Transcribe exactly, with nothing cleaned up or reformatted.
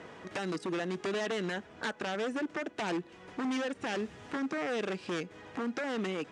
dando su granito de arena a través del portal universal punto org punto m x.